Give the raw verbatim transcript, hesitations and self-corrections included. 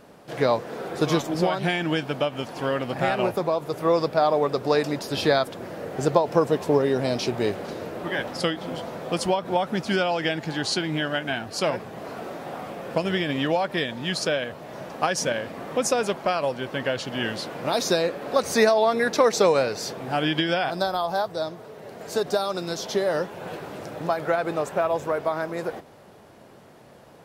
Go. So just so one hand width above the throat of the paddle. Hand width above the throat of the paddle where the blade meets the shaft is about perfect for where your hand should be. Okay, so let's walk walk me through that all again because you're sitting here right now. So okay. From the beginning, you walk in, you say, I say, what size of paddle do you think I should use? And I say, let's see how long your torso is. And how do you do that? And then I'll have them sit down in this chair. You mind grabbing those paddles right behind me?